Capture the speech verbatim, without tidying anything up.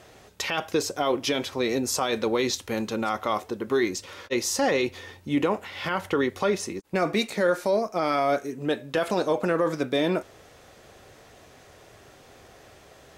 tap this out gently inside the waste bin to knock off the debris. They say you don't have to replace these. Now be careful, uh, definitely open it over the bin.